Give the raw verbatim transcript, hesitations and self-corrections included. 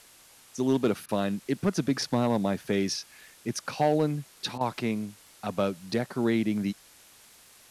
It's a little bit of fun. It puts a big smile on my face. It's Colin talking about decorating the